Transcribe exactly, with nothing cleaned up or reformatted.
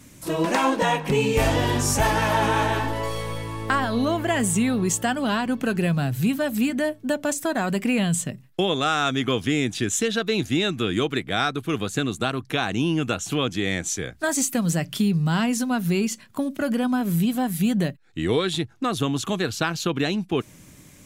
Coral da Criança. Alô Brasil, está no ar o programa Viva a Vida da Pastoral da Criança. Olá, amigo ouvinte, seja bem-vindo e obrigado por você nos dar o carinho da sua audiência. Nós estamos aqui mais uma vez com o programa Viva a Vida. E hoje nós vamos conversar sobre a importância